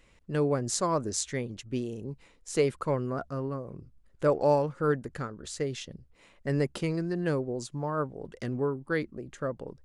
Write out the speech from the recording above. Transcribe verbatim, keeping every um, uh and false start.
No one saw the strange being, save Connla alone, though all heard the conversation. And the king and the nobles marveled and were greatly troubled.